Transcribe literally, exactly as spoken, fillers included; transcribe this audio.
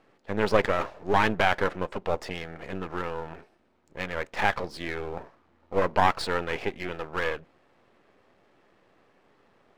and there's like a linebacker from a football team in the room, and he like tackles you, or a boxer and they hit you in the rib.